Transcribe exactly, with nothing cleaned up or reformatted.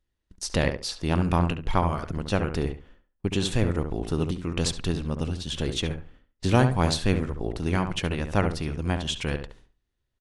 It states the unbounded power of the majority, which is favourable to the legal despotism of the legislature, is likewise favourable to the arbitrary authority of the magistrate.